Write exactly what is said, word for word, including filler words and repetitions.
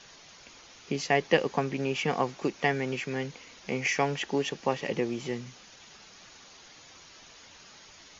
he cited A combination of good time management and strong school supports as the reasons